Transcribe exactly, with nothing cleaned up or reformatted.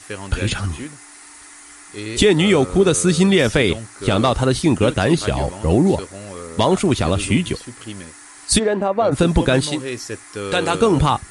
赔偿你。见女友哭得撕心裂肺，想到她的性格胆小柔弱，王树想了许久。虽然他万分不甘心，但他更怕